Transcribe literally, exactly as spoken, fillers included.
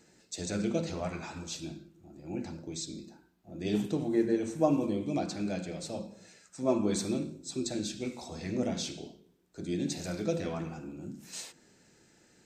제자들과 대화를 나누시는 내용을 담고 있습니다. 내일부터 보게 될 후반부 내용도 마찬가지여서 후반부에서는 성찬식을 거행을 하시고 그 뒤에는 제자들과 대화를 나누는